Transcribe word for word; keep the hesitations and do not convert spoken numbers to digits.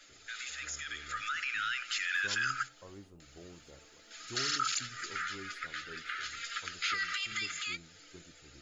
Some are even born that way. Join the Seeds of Grace Foundation on the seventeenth of June twenty twenty.